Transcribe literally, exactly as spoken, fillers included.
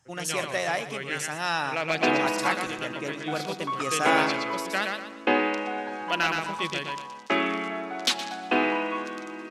una cierta edad y que empiezan a achar, que el cuerpo te empieza a... Banana